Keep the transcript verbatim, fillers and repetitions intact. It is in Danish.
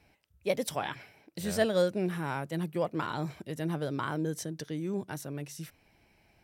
Ja, det tror jeg. Jeg synes ja. allerede, den har, den har gjort meget. Den har været meget med til at drive. Altså man kan sige,